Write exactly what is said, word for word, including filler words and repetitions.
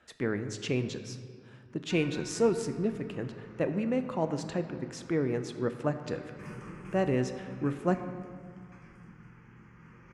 experience changes. The change is so significant that we may call this type of experience reflective. That is, reflect